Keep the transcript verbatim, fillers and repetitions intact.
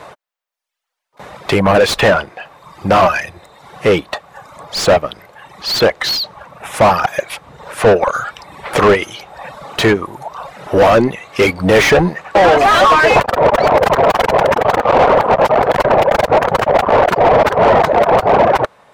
T-minus ten, nine, eight, seven, six, five, four, three, two, one, ignition.